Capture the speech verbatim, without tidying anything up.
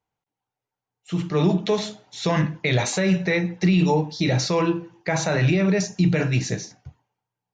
Sus productos son el aceite, trigo, girasol, caza de liebres y perdices.